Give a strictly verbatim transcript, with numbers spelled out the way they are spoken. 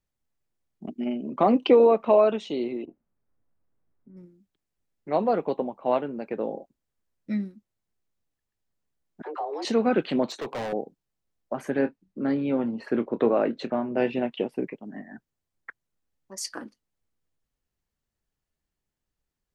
うん、環境は変わるし、うん。頑張ることも変わるんだけど、うん。なんか面白がる気持ちとかを忘れないようにすることが一番大事な気がするけどね。確かに。